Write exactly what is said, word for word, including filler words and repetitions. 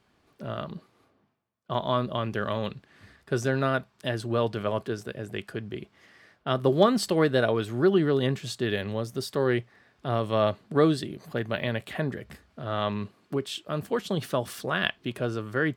um, on on their own, because they're not as well developed as the, as they could be. Uh, the one story that I was really really interested in was the story of uh, Rosie, played by Anna Kendrick, um, which unfortunately fell flat because of very